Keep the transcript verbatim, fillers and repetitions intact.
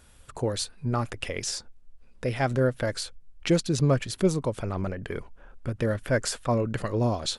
Of course, not the case. They have their effects just as much as physical phenomena do, but their effects follow different laws.